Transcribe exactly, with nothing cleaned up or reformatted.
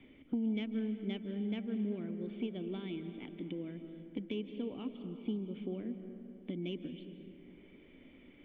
who never, never, never more will see the lions at the door that they've so often seen before, the neighbors.